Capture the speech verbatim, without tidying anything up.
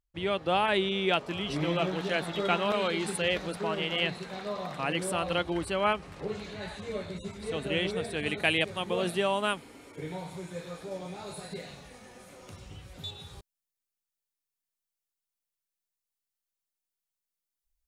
Бьет, да, и отличный удар получается у Никанорова, и сейв в исполнении Александра Гусева. Все зрелищно, все великолепно было сделано.